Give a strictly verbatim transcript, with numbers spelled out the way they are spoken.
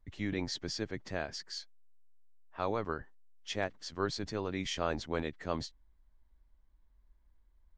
executing specific tasks. However, chat's versatility shines when it comes